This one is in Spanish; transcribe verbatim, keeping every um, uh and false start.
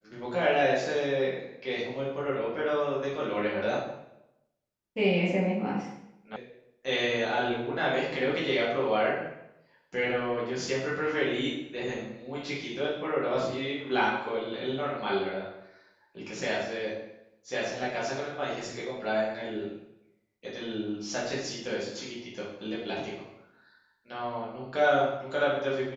Boca era ese que es como el pororó, pero de colores, ¿verdad? Sí, ese mismo es. No. Eh, alguna vez creo que llegué a probar, pero yo siempre preferí desde muy chiquito el pororó así blanco, el, el normal, ¿verdad? El que se hace, se hace en la casa con el maíz ese que compras en el, en el sachetcito ese chiquitito, el de plástico. No, nunca, nunca realmente fui